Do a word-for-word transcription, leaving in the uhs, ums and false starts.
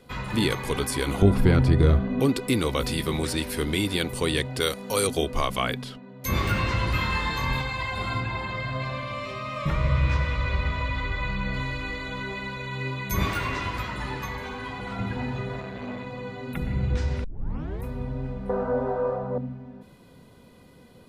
Wir produzieren hochwertige und innovative Musik für Medienprojekte europaweit.